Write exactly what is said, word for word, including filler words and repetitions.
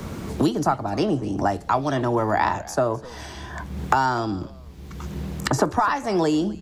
we can talk about anything. Like, I want to know where we're at. So, um, surprisingly,